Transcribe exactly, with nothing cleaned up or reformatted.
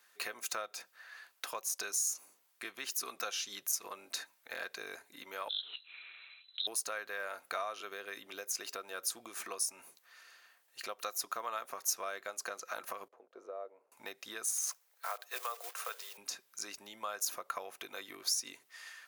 gekämpft hat, trotz des Gewichtsunterschieds, und er hätte ihm ja auch Großteil der Gage wäre ihm letztlich dann ja zugeflossen. Ich glaube, dazu kann man einfach zwei ganz, ganz einfache Punkte sagen. Nate Diaz hat immer gut verdient, sich niemals verkauft in der U F C.